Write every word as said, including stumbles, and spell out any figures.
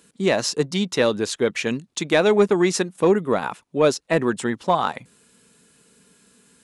Yes, a detailed description, together with a recent photograph, was Edwards' reply.